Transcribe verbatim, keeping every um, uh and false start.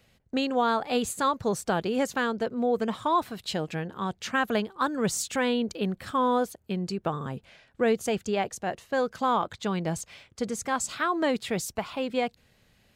Meanwhile, a sample study has found that more than half of children are travelling unrestrained in cars in Dubai. Road safety expert Phil Clark joined us to discuss how motorists' behaviour